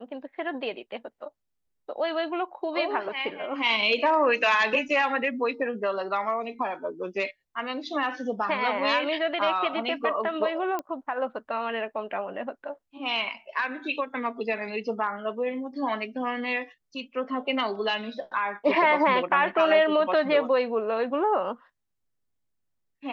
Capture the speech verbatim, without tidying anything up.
কিন্তু ফেরত দিয়ে দিতে হতো। তো ওই বইগুলো ও খুবই ভালো হ্যাঁ ছিল। হ্যাঁ হ্যাঁ, এটাও হইতো আগে যে আমাদের বই ফেরত দেওয়া লাগতো, আমার অনেক খারাপ লাগতো যে আমি অনেক সময় আছে যে বাংলা হ্যাঁ, বইয়ের আমি যদি আহ রেখে দিতে অনেক গ- পারতাম গ- বইগুলো খুব ভালো হতো, আমার এরকমটা মনে হতো। হ্যাঁ, আমি কি করতাম আপু জানেন, ওই যে বাংলা বইয়ের মধ্যে অনেক ধরনের চিত্র থাকে না, ওগুলো আমি আর্ট করতে হ্যাঁ পছন্দ হ্যাঁ, করতাম, আমি কালার কার্টুনের করতে মতো পছন্দ যে করতাম। বইগুলো ওইগুলো।